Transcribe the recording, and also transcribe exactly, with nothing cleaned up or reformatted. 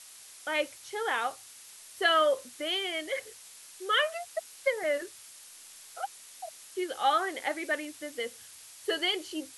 Like, chill out. So then, mind your business. She's all in everybody's business. So then she